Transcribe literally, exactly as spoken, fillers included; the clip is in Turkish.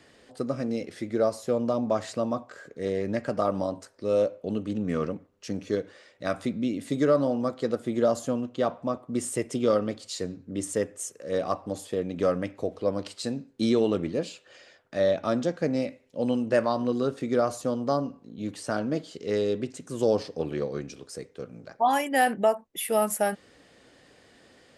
noktada, hani, figürasyondan başlamak, eee, ne kadar mantıklı onu bilmiyorum. Çünkü, yani, fi bir figüran olmak ya da figürasyonluk yapmak bir seti görmek için, bir set, eee, atmosferini görmek, koklamak için iyi olabilir. Eee, ancak, hani, onun devamlılığı figürasyondan yükselmek, eee, bir tık zor oluyor oyunculuk sektöründe. Aynen, bak şu an sen